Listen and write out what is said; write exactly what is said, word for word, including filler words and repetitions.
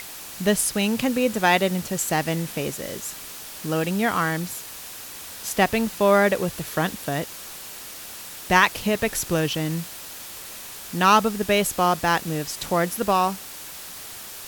The swing can be divided into seven phases: loading your arms, stepping forward with the front foot, back hip explosion, knob of the baseball bat moves towards the ball,